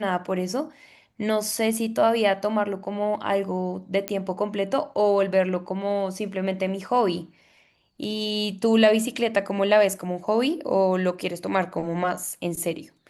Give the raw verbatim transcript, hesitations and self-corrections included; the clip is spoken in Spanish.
nada por eso. No sé si todavía tomarlo como algo de tiempo completo o volverlo como simplemente mi hobby. ¿Y tú la bicicleta cómo la ves? ¿Como un hobby o lo quieres tomar como más en serio?